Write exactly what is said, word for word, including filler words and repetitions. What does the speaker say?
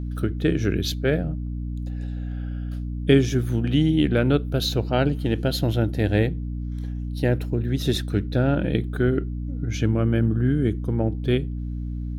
scruté, je l'espère. Et je vous lis la note pastorale qui n'est pas sans intérêt, qui introduit ces scrutins et que j'ai moi-même lu et commenté